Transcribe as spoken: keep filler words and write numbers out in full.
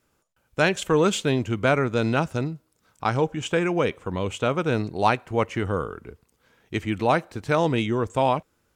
Thanks for listening to Better Than Nothing. I hope you stayed awake for most of it and liked what you heard. If you'd like to tell me your thoughts,